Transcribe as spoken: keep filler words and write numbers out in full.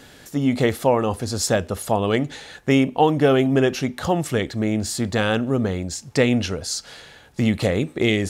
The U K Foreign Office has said the following: the ongoing military conflict means Sudan remains dangerous. The U K is